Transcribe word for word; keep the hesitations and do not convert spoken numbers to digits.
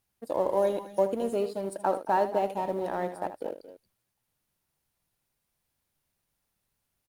or, or organizations outside the Academy are accepted.